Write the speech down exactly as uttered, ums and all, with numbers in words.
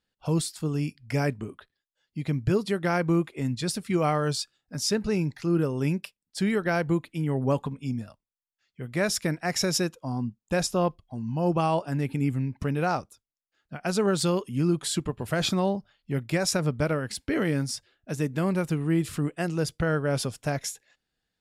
Hostfully Guidebook. You can build your guidebook in just a few hours and simply include a link to your guidebook in your welcome email. Your guests can access it on desktop, on mobile, and they can even print it out. Now, as a result, you look super professional, your guests have a better experience as they don't have to read through endless paragraphs of text,